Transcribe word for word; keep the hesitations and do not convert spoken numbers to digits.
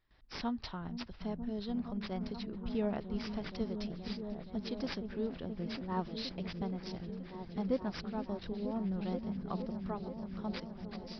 Sometimes the fair Persian consented to appear at these festivities, but she disapproved of this lavish expenditure, and did not scruple to warn Noureddin of the probable consequences.